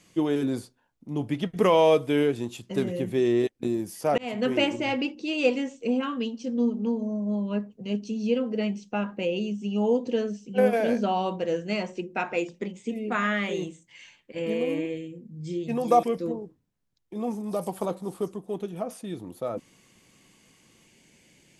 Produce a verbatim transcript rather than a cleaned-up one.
viu eles no Big Brother, a gente teve que ver eles, sabe? É, não Tipo, em- percebe que eles realmente não, não atingiram grandes papéis em outras, em outras é, obras, né? Assim, papéis sim, sim. principais, E não, é, de, e não dá foi disso. por, e não, não dá pra falar que não foi por conta de racismo, sabe?